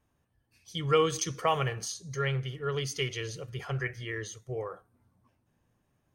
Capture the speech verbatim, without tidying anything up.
He rose to prominence during the early stages of the Hundred Years' War.